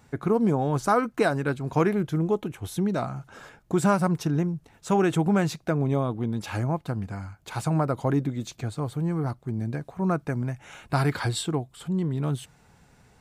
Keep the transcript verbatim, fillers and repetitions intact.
그러면 싸울 게 아니라 좀 거리를 두는 것도 좋습니다. 구사삼칠 님, 서울에 조그만 식당 운영하고 있는 자영업자입니다. 좌석마다 거리두기 지켜서 손님을 받고 있는데 코로나 때문에 날이 갈수록 손님 인원